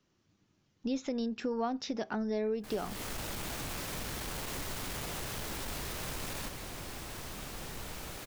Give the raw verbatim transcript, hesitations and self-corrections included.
Listening to Wanted on the radio.